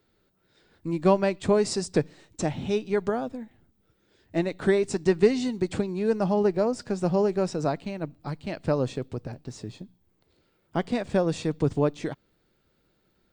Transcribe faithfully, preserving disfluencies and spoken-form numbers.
And you go make choices to, to hate your brother. And it creates a division between you and the Holy Ghost, because the Holy Ghost says, I can't, I can't fellowship with that decision. I can't fellowship with what you're...